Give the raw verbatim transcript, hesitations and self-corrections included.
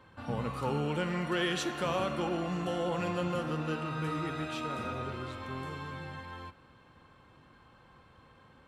On a cold and gray Chicago morning, another little baby child was born.